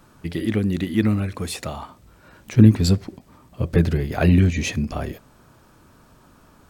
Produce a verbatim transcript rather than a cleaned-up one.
이게 이런 일이 일어날 것이다. 주님께서 베드로에게 알려주신 바예요.